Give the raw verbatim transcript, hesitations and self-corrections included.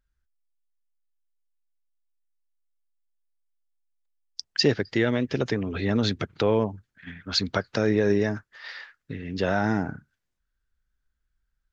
Sí, efectivamente la tecnología nos impactó, eh, nos impacta día a día. Eh, ya